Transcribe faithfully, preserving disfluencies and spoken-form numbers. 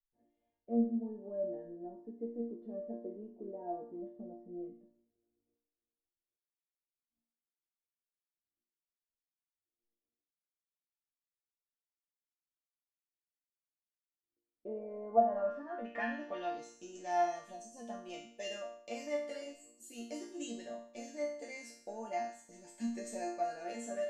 Es muy buena, no sé si has escuchado esa película o tienes conocimiento. Eh, bueno, la versión americana es de colores y la francesa también, pero es de tres, sí, es un libro, es de tres horas, es bastante, o sea, cuando lo vayas a ver